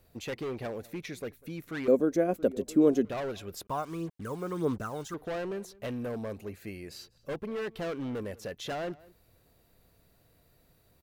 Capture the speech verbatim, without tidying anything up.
Checking account with features like fee-free overdraft up to two hundred dollars with SpotMe, no minimum balance requirements, and no monthly fees. Open your account in minutes at Chime.